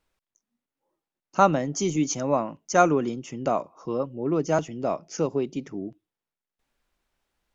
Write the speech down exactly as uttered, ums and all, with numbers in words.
他们继续前往加罗林群岛和摩洛加群岛测绘地图。